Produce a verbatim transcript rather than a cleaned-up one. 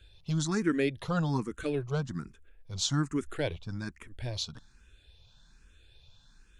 He was later made colonel of a colored regiment and served with credit in that capacity.